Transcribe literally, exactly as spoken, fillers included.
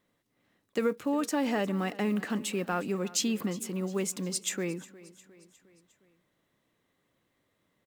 The report I heard in my own country about your achievements and your wisdom is true.